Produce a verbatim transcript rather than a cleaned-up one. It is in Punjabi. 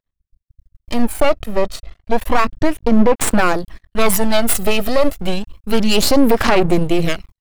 ਇਨਸੈਕਟ ਵਿੱਚ ਰਿਫਰੈਕਟਿਵ ਇੰਡੈਕਸ ਨਾਲ ਰੈਜ਼ੋਨੈਂਸ ਵੇਵਲੈਂਥ ਦੀ ਵੇਰੀਏਸ਼ਨ ਵਿਖਾਈ ਦਿੰਦੀ ਹੈ।